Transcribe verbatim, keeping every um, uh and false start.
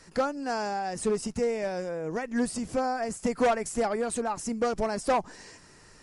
Con euh, sollicité euh, Red Lucifer, Esteco à l'extérieur, Solar Symbol pour l'instant.